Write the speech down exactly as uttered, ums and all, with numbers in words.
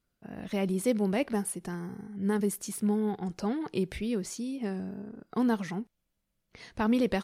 euh, réaliser Bombec, ben, c'est un investissement en temps et puis aussi euh, en argent. Parmi les personnes